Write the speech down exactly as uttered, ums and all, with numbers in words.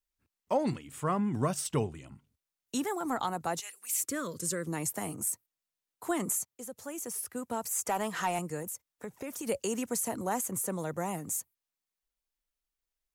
Only from Rust-Oleum. Even when we're on a budget, we still deserve nice things. Quince is a place to scoop up stunning high-end goods for fifty to eighty percent less than similar brands.